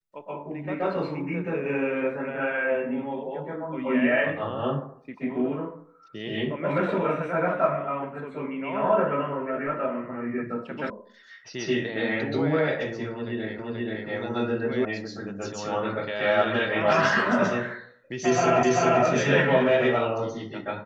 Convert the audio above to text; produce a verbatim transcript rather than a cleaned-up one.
Ho pubblicato su Twitter sempre di nuovo o ieri, uh-huh. sicuro. Sì. Ho messo, messo quella stessa carta a un prezzo minore, però non è arrivata a una monetizzazione. Sì, sì eh, due e ti devo dire, devo dire che una delle due è monetizzazione perché a me è rimasta visto che ti sei come arriva la notifica.